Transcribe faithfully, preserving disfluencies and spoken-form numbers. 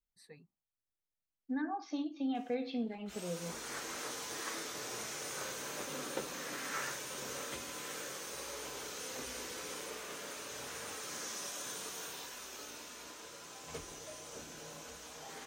Isso aí. Não, sim, sim, é pertinho da empresa.